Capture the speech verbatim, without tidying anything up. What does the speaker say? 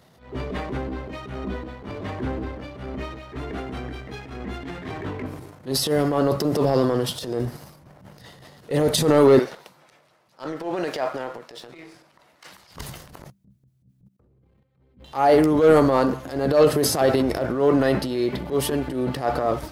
Mister Rahman অত্যন্ত ভালো মানুষ ছিলেন। এর হচ্ছে ওনার উইল। আমি পড়বো নাকি আপনারা পড়তে চান? I, Ruba Rahman, an adult residing at Road ninety-eight, Goshen two, Dhaka,